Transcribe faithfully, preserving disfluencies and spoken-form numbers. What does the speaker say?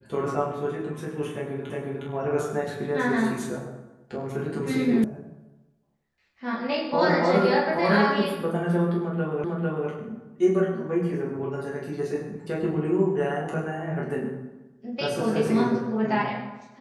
थोड़ा-सा हम सोचे तुमसे पूछ लेंगे क्योंकि तुम्हारे पास इतना एक्सपीरियंस हाँ, है इस हाँ। चीज़ का, तो हम सोचे तुमसे हुँ, ही हुँ। किया जाए। हाँ, नहीं बहुत और अच्छा और किया और पता है और अगर कुछ आगे बताना चाहो तो मतलब अगर मतलब अगर एक बार वही चीज़ अगर बोलना चाह रहे कि जैसे क्या-क्या बोली वो व्यायाम करना है हर दिन, देखो, ऐसा देखो ऐसे हम करके। तुमको बता हुँ। रहे हैं।